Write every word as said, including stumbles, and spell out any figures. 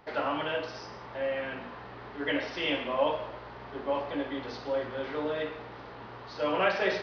dominance, and you're going to see them both. They're both going to be displayed visually. So when I say